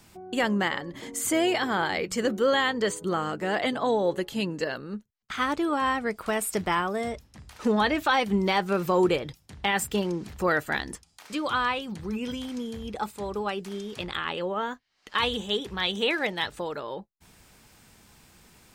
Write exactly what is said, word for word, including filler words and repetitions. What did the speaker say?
Young man, say aye to the blandest lager in all the kingdom. How do I request a ballot? What if I've never voted? Asking for a friend. Do I really need a photo I D in Iowa? I hate my hair in that photo.